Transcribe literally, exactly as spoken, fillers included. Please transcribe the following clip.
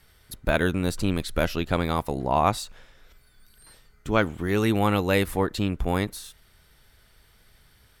It's better than this team, especially coming off a loss. Do I really want to lay fourteen points?